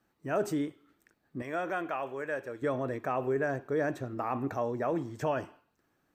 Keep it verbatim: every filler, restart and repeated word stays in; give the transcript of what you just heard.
有一次，另一間教會咧就叫我哋教會咧舉行一場籃球友誼賽。